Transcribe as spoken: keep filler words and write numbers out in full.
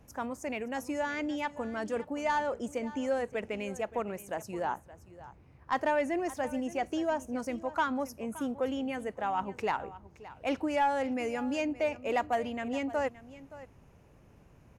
Buscamos tener una ciudadanía con mayor cuidado y sentido de pertenencia por nuestra ciudad. A través de nuestras iniciativas nos enfocamos en cinco líneas de trabajo clave: el cuidado del medio ambiente, el apadrinamiento de